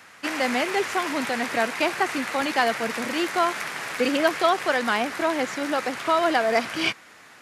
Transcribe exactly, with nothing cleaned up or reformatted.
de Mendelssohn junto a nuestra Orquesta Sinfónica de Puerto Rico, dirigidos todos por el maestro Jesús López Cobos. La verdad es que